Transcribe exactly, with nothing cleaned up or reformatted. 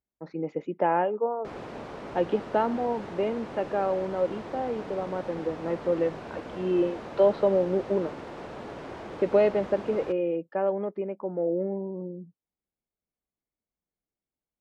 o si necesita algo, aquí estamos, ven, saca una horita y te vamos a atender, no hay problema. Aquí todos somos u- uno. Se puede pensar que eh, cada uno tiene como un,